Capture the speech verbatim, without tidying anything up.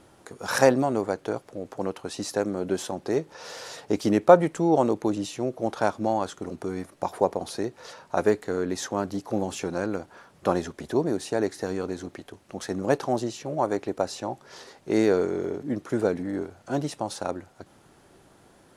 réellement novateur pour, pour notre système de santé et qui n'est pas du tout en opposition, contrairement à ce que l'on peut parfois penser, avec les soins dits conventionnels dans les hôpitaux, mais aussi à l'extérieur des hôpitaux. Donc c'est une vraie transition avec les patients et euh, une plus-value indispensable.